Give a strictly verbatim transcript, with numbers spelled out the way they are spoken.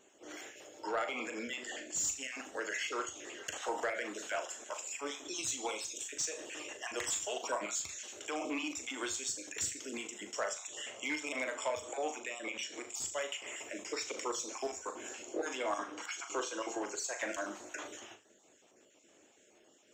grabbing the mid-skin or the shirt, or grabbing the belt are three easy ways to fix it. And those fulcrums don't need to be resistant. They simply need to be present. Usually I'm going to cause all the damage with the spike and push the person over, or the arm, push the person over with the second arm.